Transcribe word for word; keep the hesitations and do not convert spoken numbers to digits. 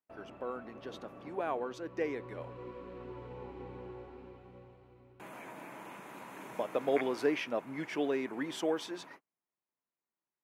Burned in just a few hours a day ago. But the mobilization of mutual aid resources